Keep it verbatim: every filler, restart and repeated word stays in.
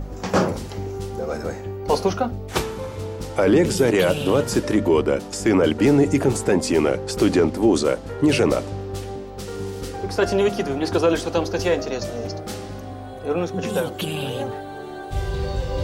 Давай, давай. Толстушка? Олег Заря, двадцать три года, сын Альбины и Константина, студент вуза, не женат. Вы, кстати, не выкидывай, мне сказали, что там статья интересная есть. Вернусь, почитаю.